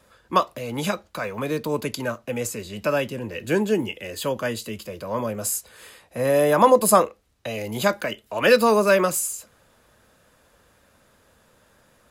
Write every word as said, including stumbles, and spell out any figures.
まあ、えー、にひゃっかいおめでとう的なメッセージいただいているんで、順々に、えー、紹介していきたいと思います。えー、山本さん、えー、にひゃっかいおめでとうございます。